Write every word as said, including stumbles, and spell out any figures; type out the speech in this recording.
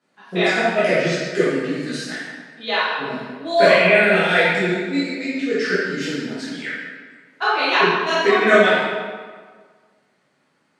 Well, it's not like I just go do this thing. Yeah. You know? Well, but Anna and I do, we, we do a trip usually once a year. Okay, yeah. That's but, you know, like,